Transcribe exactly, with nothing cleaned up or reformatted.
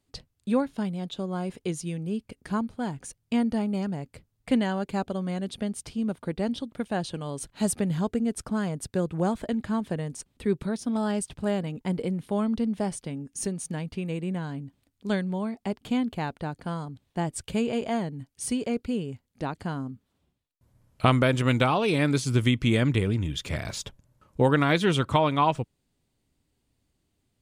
Your financial life is unique, complex, and dynamic. Kanawha Capital Management's team of credentialed professionals has been helping its clients build wealth and confidence through personalized planning and informed investing since nineteen eighty-nine. Learn more at can cap dot com. That's K A N C A P dot com. I'm Benjamin Dolly, and this is the V P M Daily Newscast. Organizers are calling off a